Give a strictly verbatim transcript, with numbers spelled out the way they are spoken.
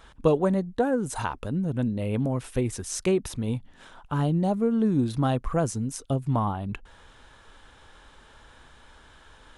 But when it does happen that a name or face escapes me, I never lose my presence of mind.